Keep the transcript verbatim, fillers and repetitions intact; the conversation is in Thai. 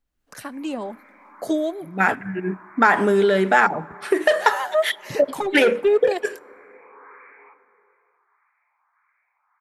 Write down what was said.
ครั้งเดียวคุ้มบาดมือบาดมือเลยเปล่า คุ้มกริบ กริบเลย